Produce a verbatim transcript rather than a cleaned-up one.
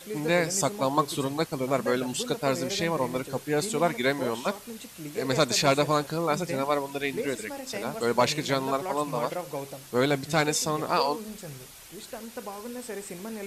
de saklanmak zorunda kalıyorlar. Böyle muska tarzı bir şey var. Onları kapıya asıyorlar. Giremiyor onlar. E mesela dışarıda falan kalırlarsa canavar bunları indiriyor direkt mesela. Böyle başka canlılar falan da var. Böyle bir tanesi sana... Ha, on...